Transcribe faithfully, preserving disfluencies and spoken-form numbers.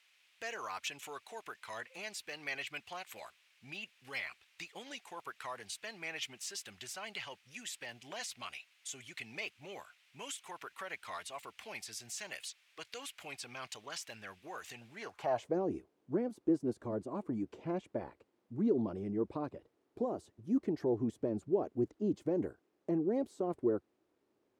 Better option for a corporate card and spend management platform. Meet Ramp, the only corporate card and spend management system designed to help you spend less money so you can make more. Most corporate credit cards offer points as incentives, but those points amount to less than their worth in real cash value. Ramp's business cards offer you cash back, real money in your pocket. Plus, you control who spends what with each vendor. And Ramp's software